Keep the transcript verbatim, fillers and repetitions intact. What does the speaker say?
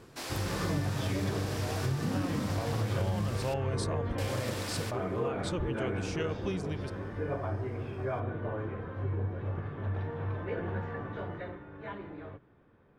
As always, I'll probably sit back and relax. Hope you enjoyed the show. Please leave us.